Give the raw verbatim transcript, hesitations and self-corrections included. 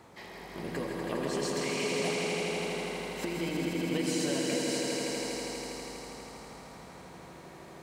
We've got a resistor feeding this circuit.